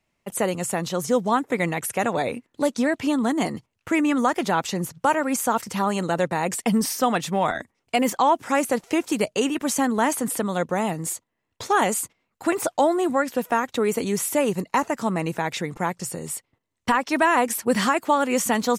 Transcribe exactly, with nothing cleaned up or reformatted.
Setting essentials you'll want for your next getaway, like European linen, premium luggage options, buttery soft Italian leather bags, and so much more. And is all priced at fifty to eighty percent less than similar brands. Plus, Quince only works with factories that use safe and ethical manufacturing practices. Pack your bags with high-quality essentials